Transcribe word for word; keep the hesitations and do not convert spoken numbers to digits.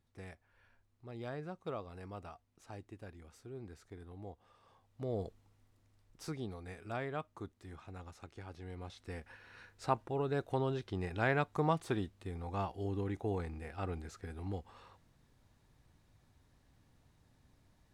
て、まあ、八重桜がねまだ咲いてたりはするんですけれども、もう次のねライラックっていう花が咲き始めまして、札幌でこの時期ねライラック祭りっていうのが大通公園であるんですけれども、